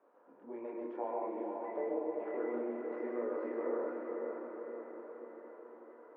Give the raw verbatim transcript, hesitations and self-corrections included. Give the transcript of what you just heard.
We need to talk four three zero zero.